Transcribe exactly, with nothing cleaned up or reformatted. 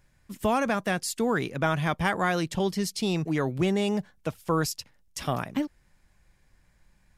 thought about that story, about how Pat Riley told his team, we are winning the first time. I-